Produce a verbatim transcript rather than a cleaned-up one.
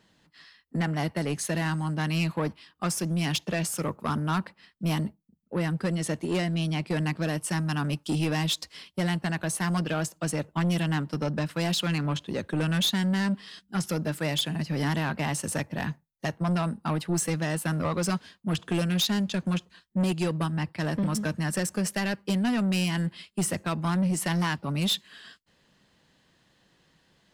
Nem lehet elégszer elmondani, hogy az, hogy milyen stresszorok vannak, milyen olyan környezeti élmények jönnek veled szemben, amik kihívást jelentenek a számodra, azt azért annyira nem tudod befolyásolni, most ugye különösen nem, azt tudod befolyásolni, hogy hogyan reagálsz ezekre. Tehát mondom, ahogy húsz éve ezen dolgozom, most különösen, csak most még jobban meg kellett uh-huh. mozgatni az eszköztárat. Én nagyon mélyen hiszek abban, hiszen látom is,